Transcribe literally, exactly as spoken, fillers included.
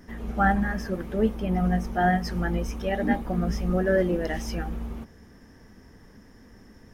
Juana Azurduy tiene una espada en su mano izquierda como símbolo de liberación.